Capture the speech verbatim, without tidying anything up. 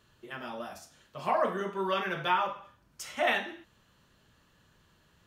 the M L S. The Haro Group are running about ten.